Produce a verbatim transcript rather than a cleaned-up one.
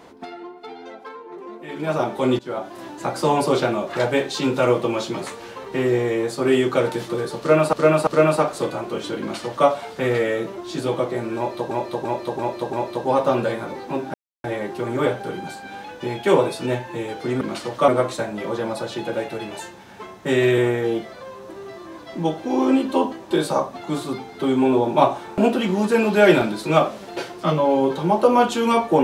えー、皆さんこんにちは。サクソフォン奏者の矢部慎太郎と申します。えー、ソレイユカルテットでソプラノソプラノソプラノサックスを担当しておりますほか、えー、静岡県の常野常野常野常野常葉短大などの、えー、教員をやっております。えー、今日はですね、えー、プリムますほか楽器さんにお邪魔させていただいております。えー、僕にとってサックスというものはまあ本当に偶然の出会いなんですが、あのたまたま中学校の